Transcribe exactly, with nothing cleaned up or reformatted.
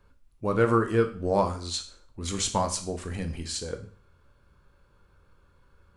Whatever it was was responsible for him, he said.